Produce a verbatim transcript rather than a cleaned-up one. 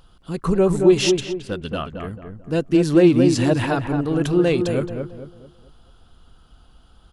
"I could have wished," said the doctor, "that these ladies had happened a little later."